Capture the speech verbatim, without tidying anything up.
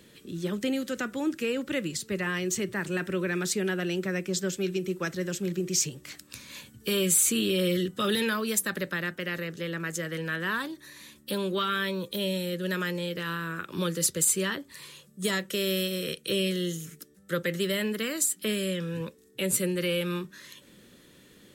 I ja ho teniu tot a punt. Què heu previst per a encetar la programació nadalenca d'aquest dos mil vint-i-quatre dos mil vint-i-cinc? Eh, sí, el Poble Nou ja està preparat per a rebre la màgia del Nadal, enguany eh, d'una manera molt especial, ja que el proper divendres eh, encendrem